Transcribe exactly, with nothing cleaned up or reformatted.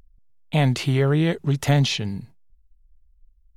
Anterior retention.